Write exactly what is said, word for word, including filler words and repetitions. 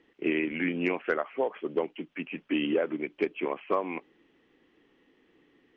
et l'union fait la force. Donc, tout petit pays a donné tête ensemble